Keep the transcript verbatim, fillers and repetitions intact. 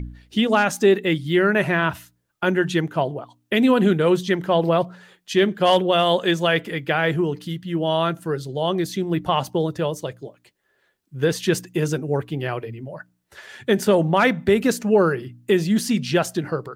He lasted a year and a half under Jim Caldwell. Anyone who knows Jim Caldwell, Jim Caldwell is like a guy who will keep you on for as long as humanly possible until it's like, look, this just isn't working out anymore. And so my biggest worry is you see Justin Herbert.